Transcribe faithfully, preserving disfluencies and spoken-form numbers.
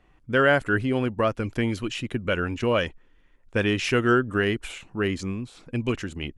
Thereafter he only brought them things which she could better enjoy, that is, sugar, grapes, raisins, and butcher's meat.